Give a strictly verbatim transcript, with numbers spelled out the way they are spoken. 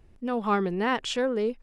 No harm in that, surely.